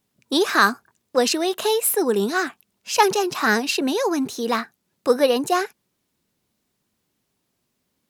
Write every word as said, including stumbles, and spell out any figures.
你好，我是 V K 四五零二，上战场是没有问题啦，不过人家